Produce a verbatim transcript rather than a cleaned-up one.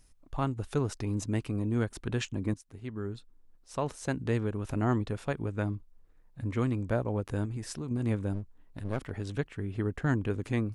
Upon the Philistines making a new expedition against the Hebrews, Saul sent David with an army to fight with them, and joining battle with them he slew many of them, and after his victory he returned to the king.